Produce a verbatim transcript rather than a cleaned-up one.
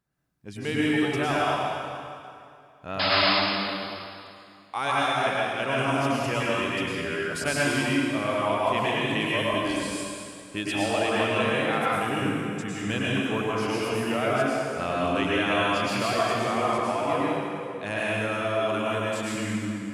As you may be able to tell, uh, I, I, I don't know how much detail to get into here. Essentially, uh, came in and gave up his, his holiday Monday afternoon to come in and record the show for you guys, uh, lay down his side two hours of audio, and uh, when I went to